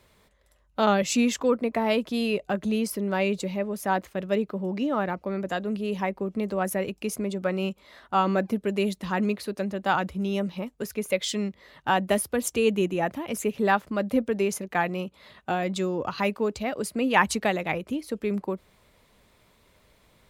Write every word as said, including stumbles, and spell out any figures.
شیش court نے کہا ہے کہ اگلی سنوائی جو ہے وہ سات فروری کو ہوگی، اور آپ کو میں بتا دوں کہ ہائی کورٹ نے دو ہزار اکیس میں جو بنے مدھیہ پردیش دھارمک سوتنترتا ادھینیم ہے اس کے سیکشن دس پر سٹے دے دیا تھا۔ اس کے خلاف مدھیہ پردیش سرکار نے جو ہائی کورٹ ہے اس میں یاچکا لگائی تھی۔ Supreme court